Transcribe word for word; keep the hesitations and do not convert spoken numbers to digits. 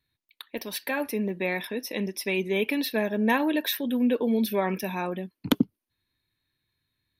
Het was koud in de berghut en de twee dekens waren nauwelijks voldoende om ons warm te houden.